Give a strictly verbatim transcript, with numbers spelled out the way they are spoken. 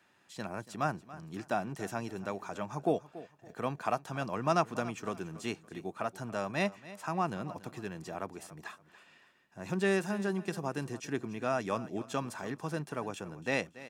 진 않았지만 음, 일단 대상이 된다고 가정하고 그럼 갈아타면 얼마나 부담이 줄어드는지 그리고 갈아탄 다음에 상환은 어떻게 되는지 알아보겠습니다. 현재 사연자님께서 받은 대출의 금리가 연 오 점 사일 퍼센트라고 하셨는데